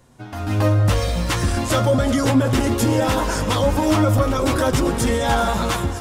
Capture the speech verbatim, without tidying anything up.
Japo mengi umepitia, maovu ulofanya ukajutia.